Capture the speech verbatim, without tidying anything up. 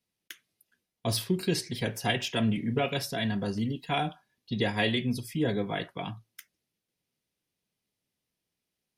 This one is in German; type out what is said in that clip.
Aus frühchristlicher Zeit stammen die Überreste einer Basilika, die der heiligen Sophia geweiht war.